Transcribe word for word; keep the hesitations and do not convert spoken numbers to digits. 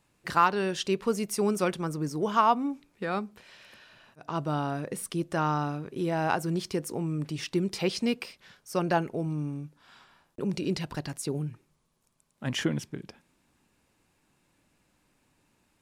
Gerade Stehposition sollte man sowieso haben, ja. Aber es geht da eher, also nicht jetzt um die Stimmtechnik, sondern um, um die Interpretation. Ein schönes Bild.